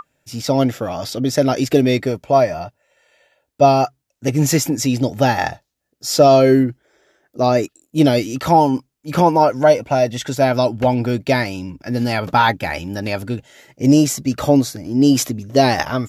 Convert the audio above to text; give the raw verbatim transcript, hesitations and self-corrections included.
he signed for us. I've been saying like he's going to be a good player, but the consistency is not there. So, like, you know, you can't you can't like rate a player just because they have like one good game and then they have a bad game, then they have a good. It needs to be constant. It needs to be there. And